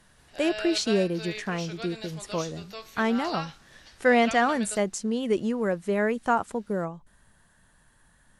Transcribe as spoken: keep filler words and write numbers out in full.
They appreciated your trying to do things for them. I know, for Aunt Ellen said to me that you were a very thoughtful girl.